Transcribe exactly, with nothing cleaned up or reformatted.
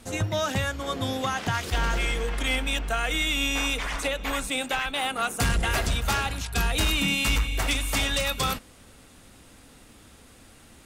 Se morrendo no atacar e o crime tá aí, seduzindo a menosada, vi vários cair e se levantar.